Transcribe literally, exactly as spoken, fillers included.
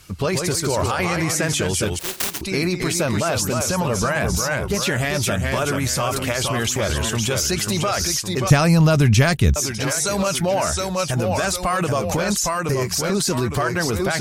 The place, place to score high-end essentials at eighty percent less than similar brands. Get your hands on buttery soft cashmere sweaters from just sixty bucks, Italian leather jackets, and so much more. And the best part about Quince, they exclusively partner with